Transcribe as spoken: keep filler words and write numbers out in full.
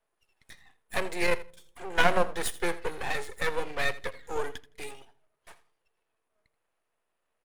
And yet none of these people has ever met old king.